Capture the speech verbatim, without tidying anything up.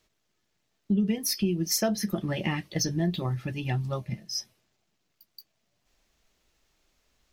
Lubinski would subsequently act as a mentor for the young Lopez.